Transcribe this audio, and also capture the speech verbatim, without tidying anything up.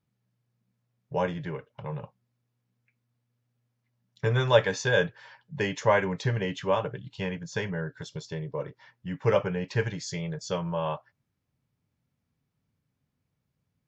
Why do you do it? I don't know. And then, like I said, they try to intimidate you out of it. You can't even say Merry Christmas to anybody. You put up a nativity scene at some uh,